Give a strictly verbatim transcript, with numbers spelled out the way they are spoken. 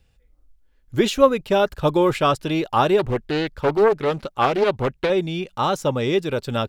વિશ્વવિખ્યાત ખગોળશાસ્ત્રી આર્યભટ્ટે ખગોળગ્રંથ આર્યભટ્ટયની આ સમયે જ રચના